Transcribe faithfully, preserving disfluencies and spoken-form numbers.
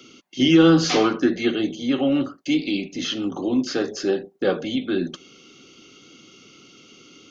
Hier sollte die Regierung die ethischen Grundsätze der Bibel